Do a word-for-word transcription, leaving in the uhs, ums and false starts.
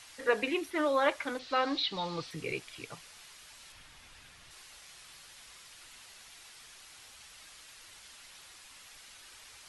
Bilimsel olarak kanıtlanmış mı olması gerekiyor?